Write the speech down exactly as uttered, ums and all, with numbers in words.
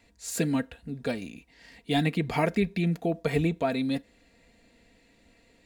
सिमट गई। यानी कि भारतीय टीम को पहली पारी में